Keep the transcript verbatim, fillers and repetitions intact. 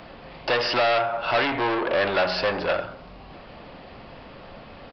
Tesla, Haribo and La Senza.